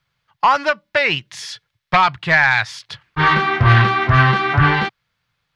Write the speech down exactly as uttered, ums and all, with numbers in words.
on the Bates Bobcast.